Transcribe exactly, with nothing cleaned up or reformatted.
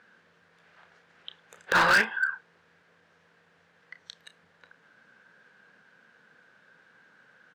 Darling?